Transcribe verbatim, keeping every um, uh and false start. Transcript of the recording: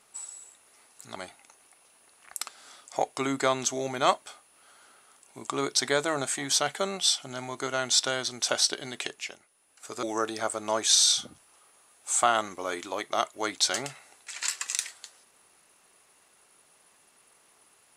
Yummy. Hot glue gun's warming up. We'll glue it together in a few seconds and then we'll go downstairs and test it in the kitchen. For the already have a nice fan blade like that waiting.